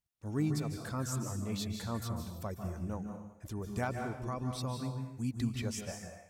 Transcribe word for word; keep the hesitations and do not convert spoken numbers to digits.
Marines are the constant our nation counts on to fight the unknown, and through adaptable problem solving, we do just that.